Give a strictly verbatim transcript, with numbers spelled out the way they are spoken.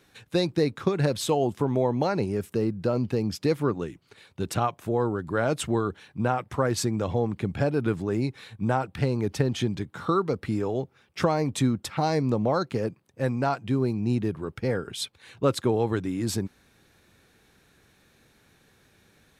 think they could have sold for more money if they'd done things differently. The top four regrets were not pricing the home competitively, not paying attention to curb appeal, trying to time the market, and not doing needed repairs. Let's go over these. And